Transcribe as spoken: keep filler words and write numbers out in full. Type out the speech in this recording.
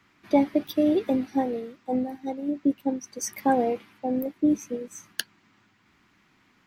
Defecate in honey and the honey becomes discolored from the feces.